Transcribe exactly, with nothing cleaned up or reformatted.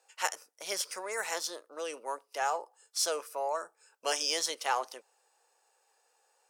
his career hasn't really worked out so far, but he is a talented